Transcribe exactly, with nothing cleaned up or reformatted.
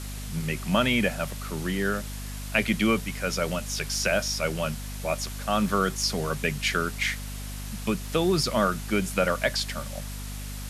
make money, to have a career. I could do it because I want success. I want lots of converts or a big church. But those are goods that are external.